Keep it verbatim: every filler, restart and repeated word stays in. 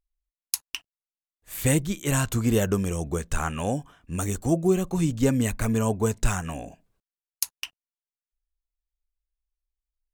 Bengi iratugire andũ mĩrongo ĩtano magĩkũngũĩra kũhingia mĩaka mĩrongo ĩtano.